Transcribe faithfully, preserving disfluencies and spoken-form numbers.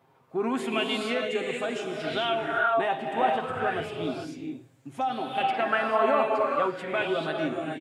kuruhusu madini yetu yanufaishe nchi zao na yakituacha tukiwa maskini. Mfano, katika maeneo yote ya uchimbaji wa madini